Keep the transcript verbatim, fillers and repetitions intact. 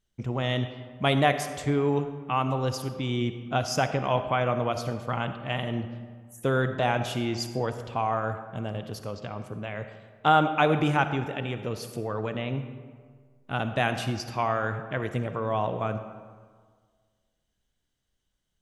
to win. My next two on the list would be a second All Quiet on the Western Front and third Banshees, fourth Tar, and then it just goes down from there. Um, I would be happy with any of those four winning. Um, Banshees, Tar, Everything Everywhere All at Once.